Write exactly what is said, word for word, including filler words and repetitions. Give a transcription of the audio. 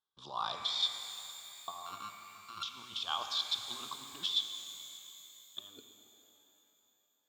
lives. Um, did you reach out to political leaders? And